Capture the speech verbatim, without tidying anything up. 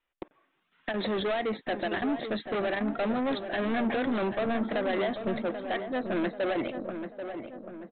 Els usuaris catalans es trobaran còmodes en un entorn on poden treballar sense obstacles en la seva llengua.